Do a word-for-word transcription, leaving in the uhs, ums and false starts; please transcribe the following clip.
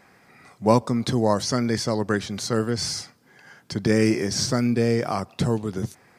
Welcome to our Sunday celebration service. Today is Sunday, October the